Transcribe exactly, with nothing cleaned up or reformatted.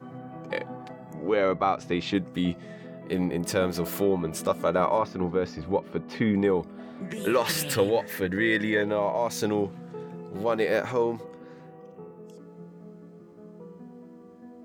whereabouts they should be in, in terms of form and stuff like that. Arsenal versus Watford, two nil. Lost to Watford, really, and uh, Arsenal won it at home.